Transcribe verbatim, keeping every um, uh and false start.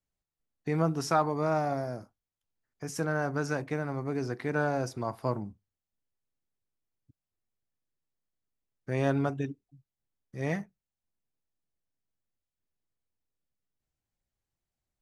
في مادة صعبة بقى، بحس ان انا بزهق كده لما باجي اذاكرها، اسمها فارما. فهي المادة دي ايه؟